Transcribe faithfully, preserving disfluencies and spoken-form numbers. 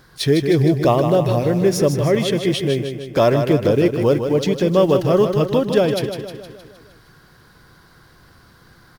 છે કે હું કામના ભારણને સંભાળી શકીશ નહીં, કારણ કે દરેક વર્ગ પછી તેમાં વધારો થતો જ જાય છે.